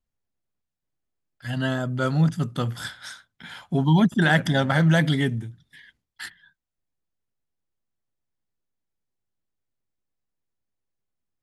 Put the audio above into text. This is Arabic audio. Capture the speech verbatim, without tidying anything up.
انا بموت في الطبخ وبموت في الاكل، انا بحب الاكل جدا.